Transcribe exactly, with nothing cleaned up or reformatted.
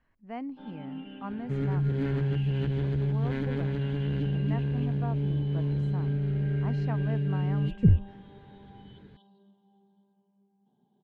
Then here, on this mountain, with the world below, and nothing above me but the sun, I shall live my own truth.